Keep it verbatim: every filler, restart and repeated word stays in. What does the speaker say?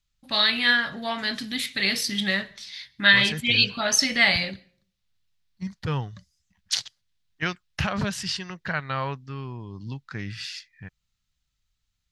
acompanha o aumento dos preços, né? Com Mas e aí, certeza. qual a sua ideia? Então, eu tava assistindo o canal do Lucas.